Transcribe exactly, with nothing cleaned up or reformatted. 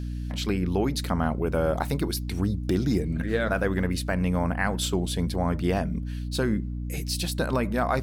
Actually, Lloyd's come out with a, I think it was three billion dollars yeah. that they were going to be spending on outsourcing to I B M. So it's just like, you know, I